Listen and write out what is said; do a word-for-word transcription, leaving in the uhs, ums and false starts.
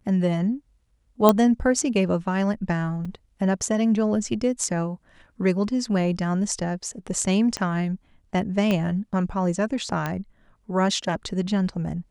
And then? Well, then Percy gave a violent bound, and upsetting Joel as he did so, wriggled his way down the steps at the same time that Van, on Polly's other side, rushed up to the gentleman,